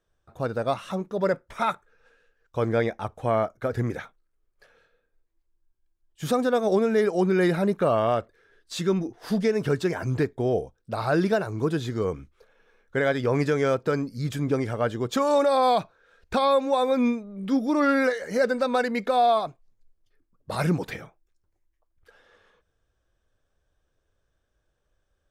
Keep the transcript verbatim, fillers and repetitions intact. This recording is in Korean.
악화되다가 한꺼번에 팍 건강이 악화가 됩니다. 주상전화가 오늘 내일 오늘 내일 하니까 지금 후계는 결정이 안 됐고 난리가 난 거죠 지금. 그래가지고 영의정이었던 이준경이 가가지고 전하 다음 왕은 누구를 해야 된단 말입니까? 말을 못해요.